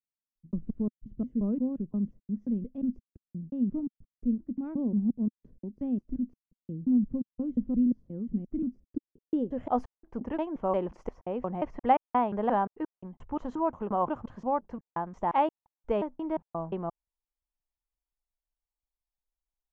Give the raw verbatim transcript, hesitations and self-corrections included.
voor voorkant een van think maar on on twee om voor boze voor wie sales met drie als te drukken van de van heeft blij de aan u spoed zo mogelijk geswoord te aan staan in de demo